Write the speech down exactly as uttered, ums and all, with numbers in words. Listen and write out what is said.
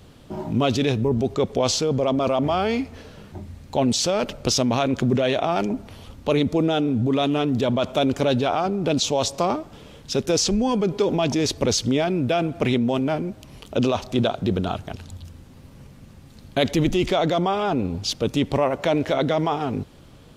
majlis berbuka puasa beramai-ramai, konsert, persembahan kebudayaan, perhimpunan bulanan jabatan kerajaan dan swasta, serta semua bentuk majlis peresmian dan perhimpunan adalah tidak dibenarkan. Aktiviti keagamaan seperti perarakan keagamaan,